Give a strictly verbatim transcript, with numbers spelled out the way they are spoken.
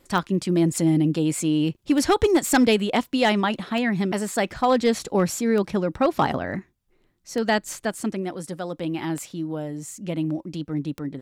talking to Manson and Gacy. He was hoping that someday the F B I might hire him as a psychologist or serial killer profiler. So that's that's something that was developing as he was getting more deeper and deeper into